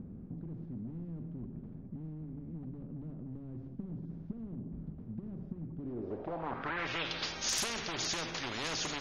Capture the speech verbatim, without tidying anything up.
o crescimento e, e da, da, da expansão dessa empresa, que é uma empresa cem por cento fluense, uma